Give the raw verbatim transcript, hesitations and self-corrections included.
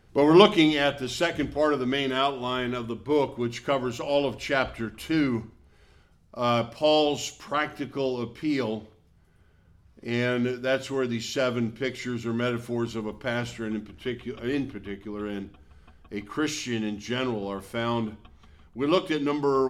But we're looking at the second part of the main outline of the book, which covers all of chapter two, uh, Paul's practical appeal. And that's where these seven pictures or metaphors of a pastor and in particular, in particular, and a Christian in general are found. We looked at number